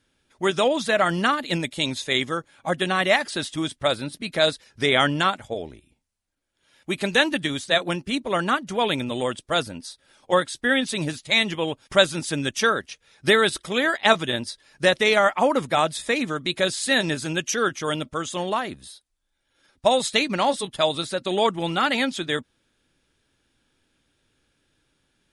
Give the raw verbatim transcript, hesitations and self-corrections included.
where those that are not in the king's favor are denied access to his presence because they are not holy. We can then deduce that when people are not dwelling in the Lord's presence or experiencing his tangible presence in the church, there is clear evidence that they are out of God's favor because sin is in the church or in the personal lives. Paul's statement also tells us that the Lord will not answer their